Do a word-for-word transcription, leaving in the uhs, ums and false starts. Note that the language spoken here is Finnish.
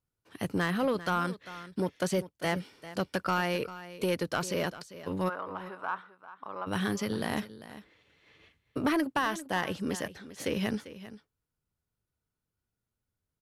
että näin halutaan, näin halutaan mutta sitten mutta totta, totta kai tietyt asiat, asiat voi olla hyvä, hyvä olla vähän silleen, silleen vähän niin kuin päästää, päästää ihmiset, ihmiset siihen. siihen.